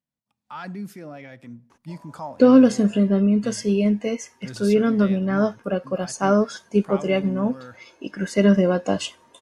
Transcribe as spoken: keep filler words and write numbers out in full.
Todos los enfrentamientos siguientes estuvieron dominados por acorazados tipo dreadnought y cruceros de batalla.